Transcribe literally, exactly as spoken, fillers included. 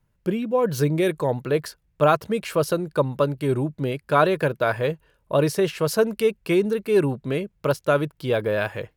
Pre-Bötzinger complex प्राथमिक श्वसन कंपन के रूप में कार्य करता है और इसे श्वसन के केंद्र के रूप में प्रस्तावित किया गया है।